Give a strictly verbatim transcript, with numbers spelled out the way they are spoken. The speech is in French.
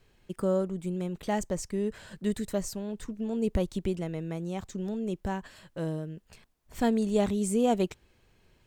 école ou d'une même classe parce que de toute façon, tout le monde n'est pas équipé de la même manière, tout le monde n'est pas euh, familiarisé avec